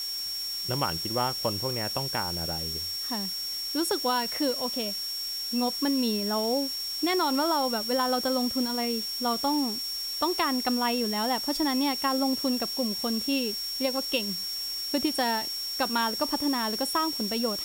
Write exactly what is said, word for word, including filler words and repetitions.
น้ำหวานคิดว่าคนพวกนี้ต้องการอะไรค่ะรู้สึกว่าคือโอเคงบมันมีแล้วแน่นอนว่าเราแบบเวลาเราจะลงทุนอะไรเราต้องต้องการกำไรอยู่แล้วแหละเพราะฉะนั้นเนี่ยการลงทุนกับกลุ่มคนที่เรียกว่าเก่งเพื่อที่จะกลับมาแล้วก็พัฒนาแล้วก็สร้างผลประโยชน์